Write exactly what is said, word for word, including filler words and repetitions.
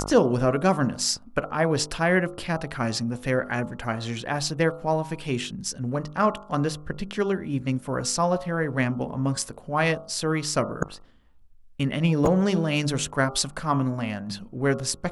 still without a governess, but I was tired of catechizing the fair advertisers as to their qualifications, and went out on this particular evening for a solitary ramble amongst the quiet Surrey suburbs, in any lonely lanes or scraps of common land, where the spectacle